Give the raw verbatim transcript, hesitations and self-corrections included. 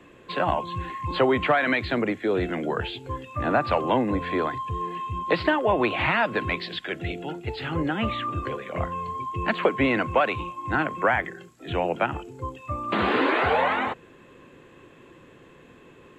ourselves. So we try to make somebody feel even worse. Now, that's a lonely feeling. It's not what we have that makes us good people. It's how nice we really are. That's what being a buddy, not a bragger, is all about.